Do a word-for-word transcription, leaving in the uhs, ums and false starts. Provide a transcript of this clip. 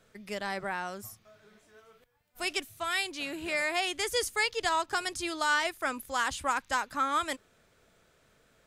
Good eyebrows. If we could find you here. Hey, this is Frankie Doll coming to you live from flash rock dot com. And